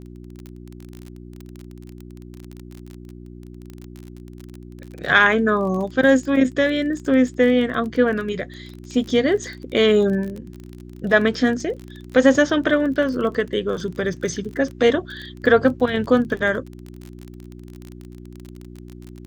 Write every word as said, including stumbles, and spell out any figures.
Ay, no, pero estuviste bien, estuviste bien. Aunque bueno, mira, si quieres, em, dame chance. Pues esas son preguntas, lo que te digo, súper específicas, pero creo que puedo encontrar.